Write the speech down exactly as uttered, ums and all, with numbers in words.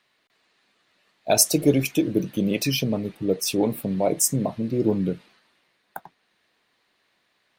Erste Gerüchte über die genetische Manipulation von Weizen machen die Runde.